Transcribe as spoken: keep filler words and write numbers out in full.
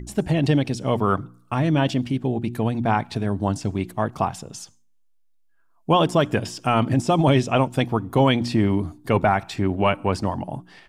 Once the pandemic is over, I imagine people will be going back to their once-a-week art classes. Well, it's like this. Um, in some ways, I don't think we're going to go back to what was normal.